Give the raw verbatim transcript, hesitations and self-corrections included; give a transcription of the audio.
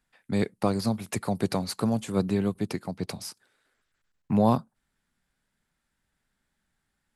Mais par exemple, tes compétences, comment tu vas développer tes compétences? Moi,